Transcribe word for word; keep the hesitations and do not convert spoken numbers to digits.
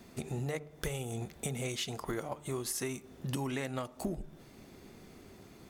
Neck pain in Haitian Creole, you say douleur nan cou.